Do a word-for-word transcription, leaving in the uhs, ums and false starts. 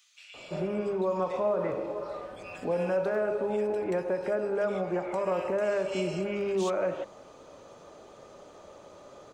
ومقاله، والنبات يتكلم بحركاته وأشكاله